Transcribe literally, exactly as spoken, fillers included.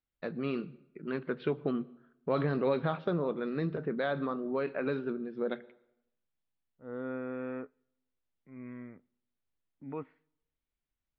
ادمين، ان انت تشوفهم وجها لوجه احسن، ولا ان انت تبقى قاعد مع الموبايل ألذ بالنسبه لك؟ أه... مم، بص،